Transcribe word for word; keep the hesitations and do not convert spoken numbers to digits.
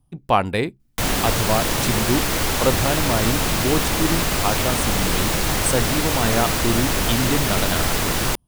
പാണ്ഡെ അഥവാ ചിന്തു പ്രധാനമായും ഭോജ്പുരി ഭാഷാ സിനിമയിൽ സജീവമായ ഒരു ഇന്ത്യൻ നടനാണ്.